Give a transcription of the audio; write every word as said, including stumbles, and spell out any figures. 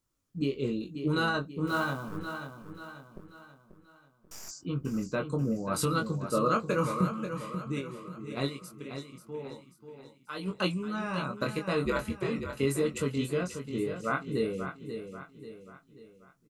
y el, una, una, una, una, una implementar como hacer una computadora, pero, pero de, de AliExpress. Hay, hay una tarjeta gráfica que es de ocho gigas de RAM, de, de, de,